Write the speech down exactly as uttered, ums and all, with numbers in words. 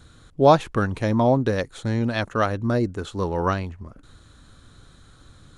Washburn came on deck soon after I had made this little arrangement.